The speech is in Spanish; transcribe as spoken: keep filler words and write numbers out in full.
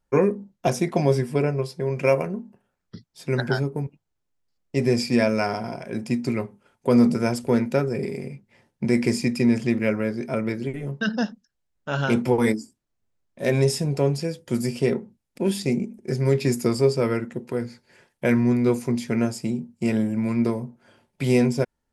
así como si fuera, no sé, un rábano. Se lo Ajá. empezó a comer. Y decía la, el título, cuando te das cuenta de, de que sí tienes libre albed- albedrío. Y Ajá. pues en ese entonces, pues dije, pues sí, es muy chistoso saber que pues el mundo funciona así y el mundo piensa.